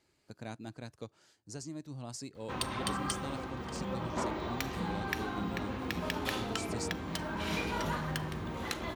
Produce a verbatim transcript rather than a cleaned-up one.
krát nakrátko. Zaznieme tu hlasy o... lebo sme stále v kontexte toho, že sa komunikovalo z cesty.